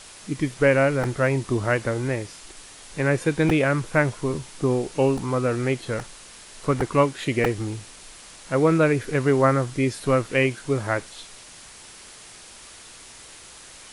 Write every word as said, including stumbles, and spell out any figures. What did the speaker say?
It is better than trying to hide our nest, and I certainly am thankful to old Mother Nature for the cloak she gave me. I wonder if every one of these twelve eggs will hatch.